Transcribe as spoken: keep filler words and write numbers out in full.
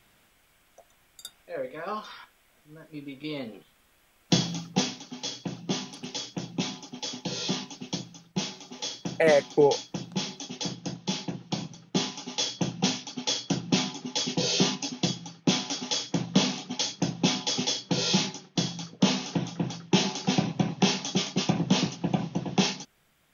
There we go. Let me begin. Ecco.